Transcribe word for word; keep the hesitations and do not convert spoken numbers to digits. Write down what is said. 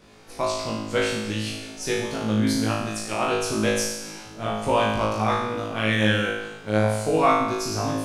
fast schon wöchentlich sehr gute Analysen. Wir hatten jetzt gerade zuletzt äh, vor ein paar Tagen eine hervorragende Zusammenfassung